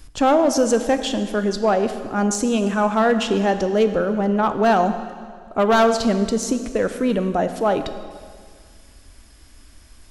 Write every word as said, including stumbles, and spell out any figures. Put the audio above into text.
Charles's affection for his wife, on seeing how hard she had to labor when not well, aroused him to seek their freedom by flight.